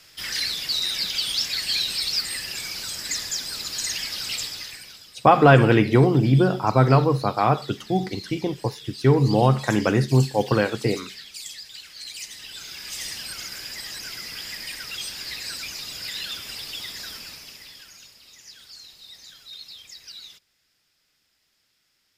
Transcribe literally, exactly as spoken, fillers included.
Zwar bleiben Religion, Liebe, Aberglaube, Verrat, Betrug, Intrigen, Prostitution, Mord, Kannibalismus populäre Themen.